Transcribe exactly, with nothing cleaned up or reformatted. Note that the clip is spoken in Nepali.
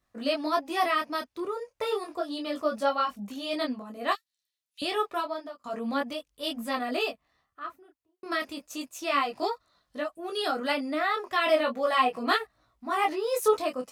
ले मध्यरातमा तुरुन्तै उनको इमेलको जवाफ दिएनन् भनेर मेरो प्रबन्धकहरूमध्ये एकजनाले आफ्नो टिममाथि चिच्याएको र उनीहरूलाई नाम काढेर बोलाएकोमा मलाई रिस उठेको थियो।